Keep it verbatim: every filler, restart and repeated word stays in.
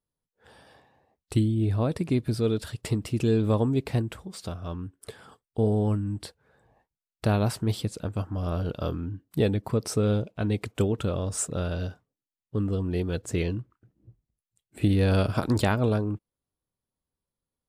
Die heutige Episode trägt den Titel Warum wir keinen Toaster haben. Und da lass mich jetzt einfach mal ähm, ja, eine kurze Anekdote aus äh, unserem Leben erzählen. Wir hatten jahrelang